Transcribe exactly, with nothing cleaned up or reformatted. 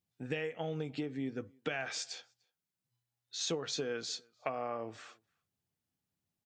they only give you the best sources of